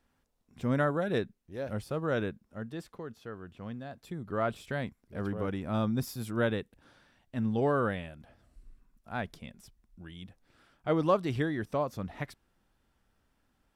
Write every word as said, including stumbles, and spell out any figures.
Join our Reddit, yeah, our subreddit, our Discord server. Join that too. Garage Strength, That's everybody. Right. Um, this is Reddit and Lorarand. I can't read. I would love to hear your thoughts on Hex.